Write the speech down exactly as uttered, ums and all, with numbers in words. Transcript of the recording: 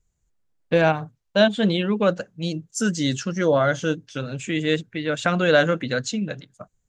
对啊，但是你如果在你自己出去玩儿，是只能去一些比较相对来说比较近的地方。